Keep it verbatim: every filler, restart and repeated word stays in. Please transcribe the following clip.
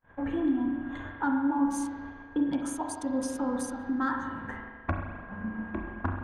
opinion, a most inexhaustible source of magic.